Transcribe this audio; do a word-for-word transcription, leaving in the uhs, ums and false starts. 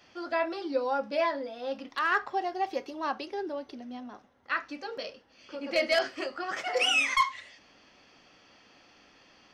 Um lugar melhor, bem alegre. A coreografia. Tem um A bem grandão aqui na minha mão. Aqui também. Entendeu? Coloca...